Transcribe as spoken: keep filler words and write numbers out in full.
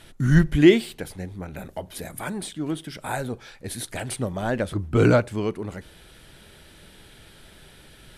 üblich, das nennt man dann Observanz juristisch, also es ist ganz normal, dass geböllert wird und